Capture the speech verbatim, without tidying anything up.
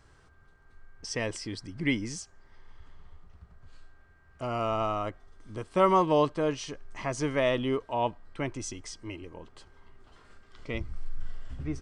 Celsius degrees, uh, the thermal voltage has a value of twenty-six millivolt. Okay, this